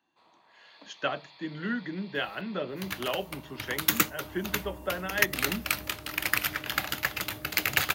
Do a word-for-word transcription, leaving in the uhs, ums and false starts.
Statt den Lügen der anderen Glauben zu schenken, erfinde doch deine eigenen.